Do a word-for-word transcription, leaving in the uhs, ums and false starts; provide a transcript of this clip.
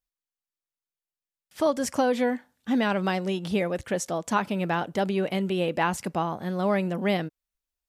Full disclosure, I'm out of my league here with Crystal talking about W N B A basketball and lowering the rim.